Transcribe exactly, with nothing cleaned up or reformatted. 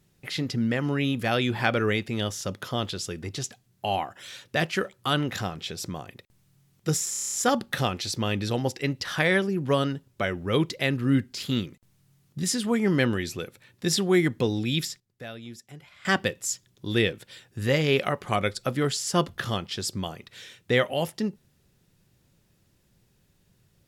connection to memory, value, habit, or anything else subconsciously. They just are. That's your unconscious mind. The subconscious mind is almost entirely run by rote and routine. This is where your memories live. This is where your beliefs, values, and habits live. They are products of your subconscious mind. They are often